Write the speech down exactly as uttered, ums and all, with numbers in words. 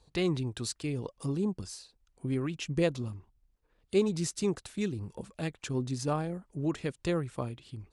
Tending to scale Olympus, we reach Bedlam. Any distinct feeling of actual desire would have terrified him.